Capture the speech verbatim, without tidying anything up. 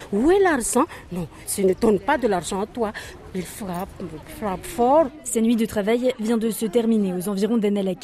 Où est l'argent? Non, s'il ne donne pas de l'argent à toi, il frappe, il frappe fort. Sa nuit de travail vient de se terminer aux environs d'Annalake.